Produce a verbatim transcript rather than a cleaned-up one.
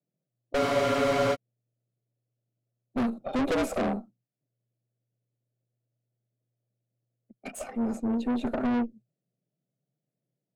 本当ですか？ありますね、長時間。